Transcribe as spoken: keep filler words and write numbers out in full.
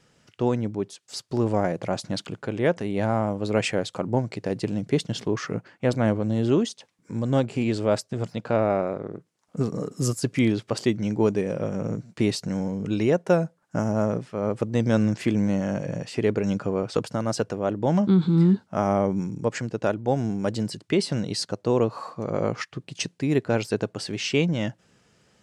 кто-нибудь всплывает раз в несколько лет, и я возвращаюсь к альбому, какие-то отдельные песни слушаю. Я знаю его наизусть. Многие из вас наверняка зацепили в последние годы песню «Лето» в одноименном фильме Серебренникова. Собственно, она с этого альбома. Угу. В общем-то, это альбом одиннадцать песен, из которых штуки четыре, кажется, это посвящение.